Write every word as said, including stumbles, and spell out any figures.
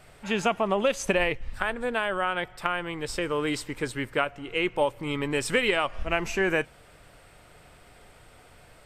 Is up on the lifts today. Kind of an ironic timing to say the least, because we've got the eight ball theme in this video, but I'm sure that